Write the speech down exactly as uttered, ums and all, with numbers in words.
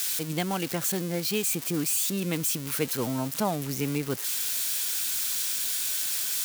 Évidemment, les personnes âgées, c'était aussi, même si vous faites, on l'entend, vous aimez votre